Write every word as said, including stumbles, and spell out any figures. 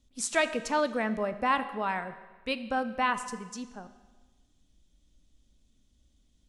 You strike a telegram boy, Badak wire, big bug bass to the depot.